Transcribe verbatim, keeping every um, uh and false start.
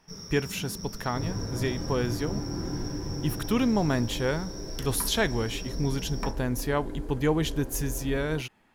pierwsze spotkanie z jej poezją i w którym momencie dostrzegłeś ich muzyczny potencjał i podjąłeś decyzję, że